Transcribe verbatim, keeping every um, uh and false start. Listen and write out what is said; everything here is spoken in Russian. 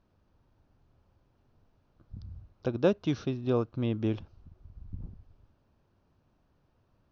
Тогда тише сделать мебель.